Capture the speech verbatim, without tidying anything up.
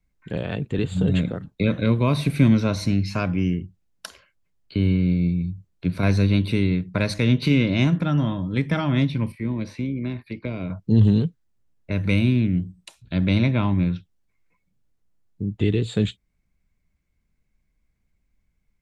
É interessante, É, cara. eu, eu gosto de filmes assim, sabe, que, que faz a gente, parece que a gente entra no, literalmente no filme, assim, né? Fica, Uhum. é bem, é bem legal mesmo. Interessante.